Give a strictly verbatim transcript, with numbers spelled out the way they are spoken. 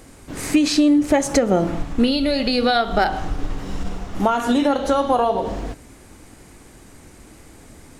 Fishing festival. ಮೀನು ಹಿಡಿಯುವ ಹಬ್ಬ. ಮಾಸ್ಲಿ ಧರ್ಚೋ ಪರೋಬ.